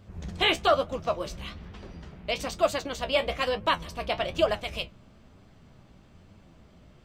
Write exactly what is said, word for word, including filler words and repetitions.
Es todo culpa vuestra. Esas cosas nos habían dejado en paz hasta que apareció la C G.